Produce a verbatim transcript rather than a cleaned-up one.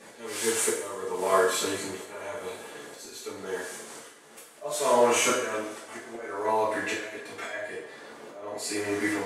have a good fit over the large, so you can kind of have a system there. Also, I want to show you a way to roll up your jacket to pack it. I don't see many people